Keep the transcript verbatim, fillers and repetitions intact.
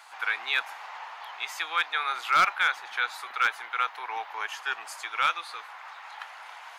нет. И сегодня у нас жарко, сейчас с утра температура около четырнадцати градусов.